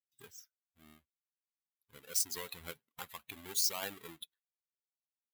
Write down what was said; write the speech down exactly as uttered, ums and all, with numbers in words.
Yes. Hm. Mein Essen sollte halt einfach Genuss sein und